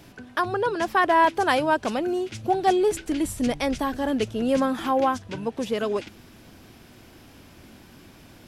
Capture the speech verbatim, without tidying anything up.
amma nan na fada tana yiwa kamar ni kun ga list list na yan takarar da kin yi man hawa babba kujerar